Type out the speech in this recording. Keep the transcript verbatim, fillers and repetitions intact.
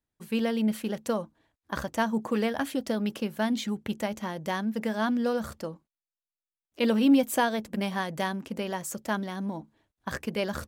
הובילה לנפילתו, אך עתה הוא כולל אף יותר מכיוון שהוא פיתה את האדם וגרם לו לחטוא. אלוהים יצר את בני האדם כדי לעשותם לעמו, אך כדי לחטוא